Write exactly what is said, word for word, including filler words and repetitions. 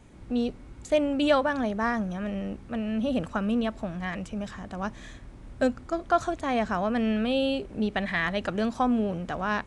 มีเส้นเบี้ยวบ้างอะไรบ้างเงี้ยมันมันให้เห็นความไม่เนียบของงานใช่ไหมคะแต่ว่าเออก็ก็เข้าใจอะค่ะว่ามันไม่มีปัญหาอะไรกับเรื่องข้อมูลแต่ว่า